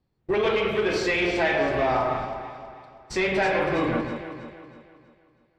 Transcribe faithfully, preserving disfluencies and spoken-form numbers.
We're looking for the same type of, uh, same type of movement.